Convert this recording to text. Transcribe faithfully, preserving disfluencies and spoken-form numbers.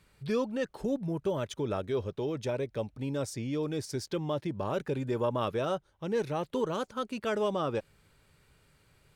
ઉદ્યોગને ખૂબ મોટો આંચકો લાગ્યો હતો જ્યારે કંપનીના સી.ઇ.ઓ.ને સિસ્ટમમાંથી બહાર કરી દેવામાં આવ્યા અને રાતોરાત હાંકી કાઢવામાં આવ્યા.